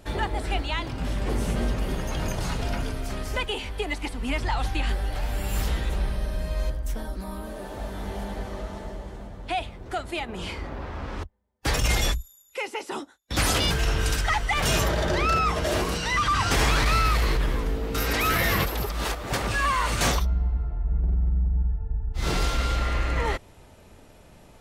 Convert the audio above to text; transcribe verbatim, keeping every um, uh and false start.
¡Lo haces genial! Becky, tienes que subir, es la hostia. ¡Eh! Confía en mí. ¿Qué es eso?